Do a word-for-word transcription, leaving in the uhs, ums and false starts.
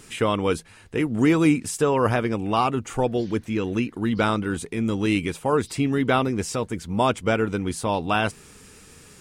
Sean, was they really still are having a lot of trouble with the elite rebounders in the league. As far as team rebounding, the Celtics much better than we saw last.